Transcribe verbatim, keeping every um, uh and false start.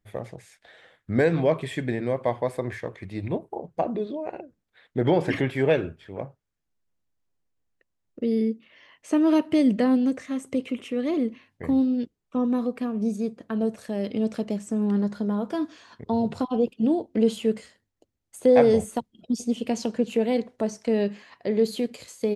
Enfin, ça, c'est- même moi qui suis béninois, parfois ça me choque. Je dis non, pas besoin. Mais bon, c'est culturel, tu vois. Oui, ça me rappelle d'un autre aspect culturel. Oui. Quand, quand un Marocain visite un autre, euh, une autre personne ou un autre Marocain, on Mhm. prend avec nous le sucre. Ah C'est bon? ça a une signification culturelle parce que le sucre, c'est